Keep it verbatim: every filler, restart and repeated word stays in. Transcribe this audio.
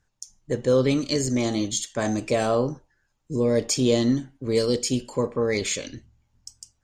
The building is managed by Miguel Laurentian Realty Corporation.